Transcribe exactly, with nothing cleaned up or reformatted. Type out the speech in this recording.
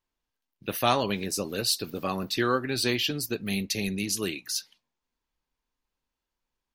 The following is a list of the volunteer organizations that maintain these leagues.